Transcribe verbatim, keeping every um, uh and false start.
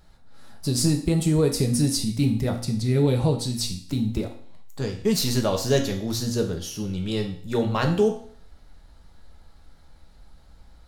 只是编剧为前置期定调，剪接为后置期定调。对，因为其实老师在《简故事》这本书里面有蛮多